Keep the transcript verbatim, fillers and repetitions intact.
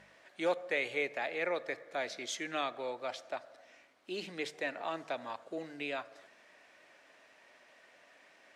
jottei heitä erotettaisi synagogasta, ihmisten antama kunnia